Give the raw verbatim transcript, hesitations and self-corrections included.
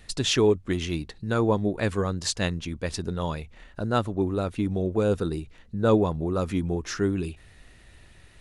Rest assured, Brigitte, no one will ever understand you better than I. Another will love you more worthily. No one will love you more truly.